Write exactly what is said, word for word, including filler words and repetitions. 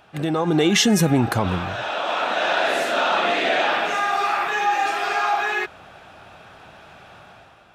denominations have in common.